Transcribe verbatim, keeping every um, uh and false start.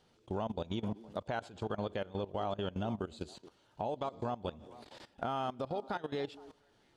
Grumbling. Even a passage we're going to look at in a little while here in Numbers, it's all about grumbling. Um, the whole congregation